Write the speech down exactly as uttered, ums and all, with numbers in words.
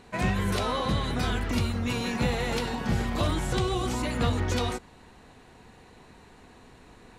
Don Martín Miguel con sus cien gauchos.